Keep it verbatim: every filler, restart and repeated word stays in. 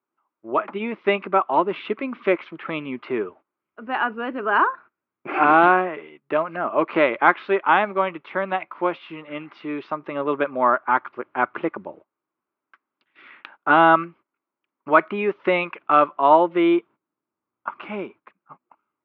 What do you think about all the shipping fics between you two? I don't know. Okay, actually, I'm going to turn that question into something a little bit more apl applicable. Um, what do you think of all the... Okay,